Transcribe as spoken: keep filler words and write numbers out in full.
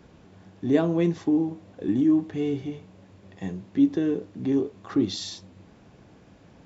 Liang Wenfu Liu Peihe and Peter Gilchrist